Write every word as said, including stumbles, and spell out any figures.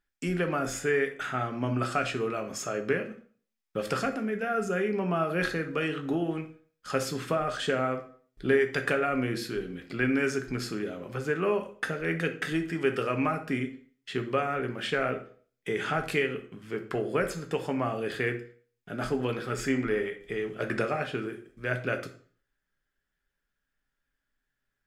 היא למעשה הממלכה של עולם הסייבר, והבטחת המידע זה האם המערכת בארגון חשופה עכשיו לתקלה מסוימת, לנזק מסוים, אבל זה לא כרגע קריטי ודרמטי שבה למשל האקר ופורץ לתוך המערכת, אנחנו כבר נכנסים להגדרה שזה לאט לאט